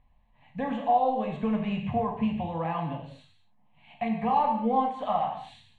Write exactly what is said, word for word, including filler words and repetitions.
There's always going to be poor people around us. And God wants us